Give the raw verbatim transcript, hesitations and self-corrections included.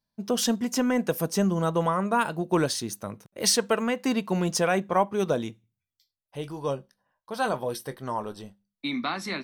semplicemente facendo una domanda a Google Assistant e se permetti ricomincerai proprio da lì. Hey Google, cos'è la voice technology? In base al